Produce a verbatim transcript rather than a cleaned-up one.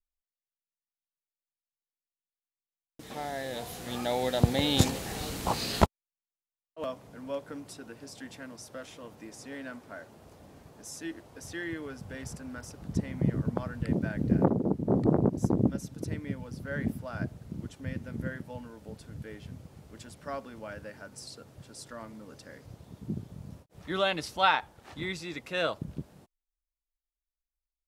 Hi, if you know what I mean. Hello, and welcome to the History Channel special of the Assyrian Empire. Assyria was based in Mesopotamia, or modern-day Baghdad. Mesopotamia was very flat, which made them very vulnerable to invasion, which is probably why they had such a strong military. Your land is flat. You're easy to kill.